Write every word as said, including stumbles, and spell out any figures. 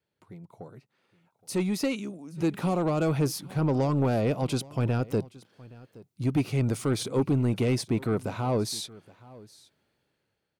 Supreme Court. So you say you, that Colorado has come a long way. I'll just point out that you became the first openly gay Speaker of the House